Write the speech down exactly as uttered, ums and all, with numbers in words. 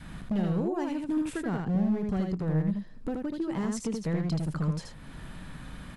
"No, I have not forgotten," replied the bird, "but what you ask is very difficult."